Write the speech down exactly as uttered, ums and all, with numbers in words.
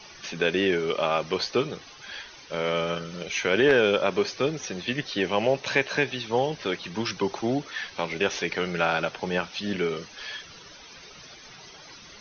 c'est d'aller euh, à Boston. Euh, je suis allé euh, à Boston, c'est une ville qui est vraiment très très vivante, euh, qui bouge beaucoup. Enfin, je veux dire, c'est quand même la, la première ville... Euh,